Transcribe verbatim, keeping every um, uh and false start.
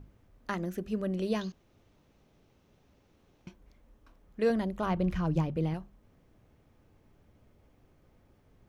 อ่านหนังสือพิมพ์วันนี้หรือยังเรื่องนั้นกลายเป็นข่าวใหญ่ไปแล้ว